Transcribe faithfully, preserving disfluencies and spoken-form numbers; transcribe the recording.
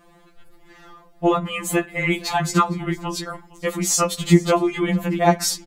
Well, it means that A times W equals zero. If we substitute W in for the X,